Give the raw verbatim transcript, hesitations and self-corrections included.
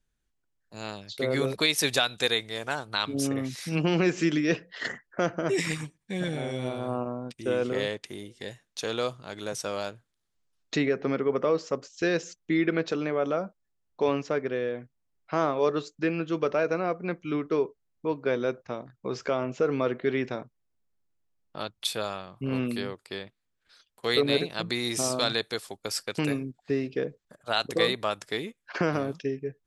हाँ, क्योंकि चलो। उनको ही सिर्फ जानते रहेंगे ना नाम से। हम्म इसीलिए। हाँ, ठीक चलो। है ठीक है, चलो अगला सवाल। ठीक है, तो मेरे को बताओ सबसे स्पीड में चलने वाला कौन सा ग्रह है। हाँ, और उस दिन जो बताया था ना आपने प्लूटो, वो गलत था। उसका आंसर मरक्यूरी था। अच्छा, ओके हम्म ओके, कोई तो मेरे नहीं, को, अभी इस हाँ। वाले पे फोकस करते हैं। हम्म ठीक है, रात बताओ। गई बात गई। हाँ हाँ हाँ, ठीक है।